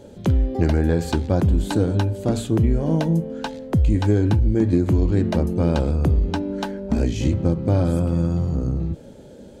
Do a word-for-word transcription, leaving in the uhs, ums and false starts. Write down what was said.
Ne me laisse pas tout seul face aux lions qui veulent me dévorer, papa. Agis, papa.